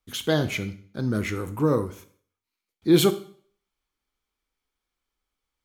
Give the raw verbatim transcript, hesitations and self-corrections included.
expansion, and measure of growth. It is a